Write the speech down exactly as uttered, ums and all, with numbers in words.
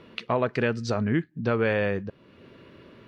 alle credits aan u, dat wij